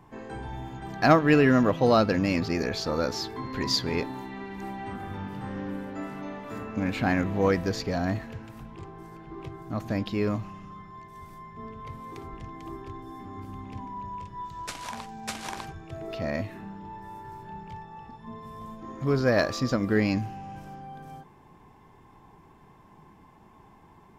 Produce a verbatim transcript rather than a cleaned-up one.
I don't really remember a whole lot of their names either, so that's pretty sweet. I'm gonna try and avoid this guy. No, thank you. Okay. Who was that? I see something green.